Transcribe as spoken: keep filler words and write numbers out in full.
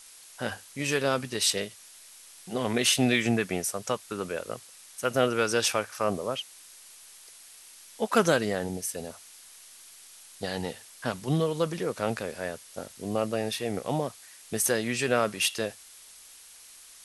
Heh, Yücel abi de şey. Normal işinde gücünde bir insan. Tatlı da bir adam. Zaten arada biraz yaş farkı falan da var. O kadar yani mesela. Yani ha bunlar olabiliyor kanka hayatta. Bunlardan yana şey mi? Ama mesela Yücel abi işte